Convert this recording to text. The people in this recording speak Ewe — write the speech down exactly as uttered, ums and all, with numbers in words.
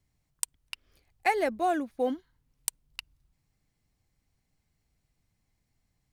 Ele bɔlu ƒom.